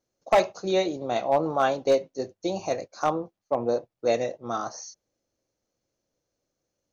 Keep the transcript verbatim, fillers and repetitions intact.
quite clear in my own mind that the thing had come from the planet Mars.